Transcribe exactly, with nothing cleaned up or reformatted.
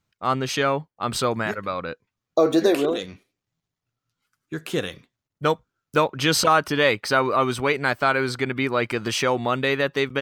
on the show. I'm so mad You're, about it. Oh, did You're they really? Kidding. You're kidding. Nope. Nope. Just saw it today because I, I was waiting. I thought it was going to be like a, the show Monday that they've been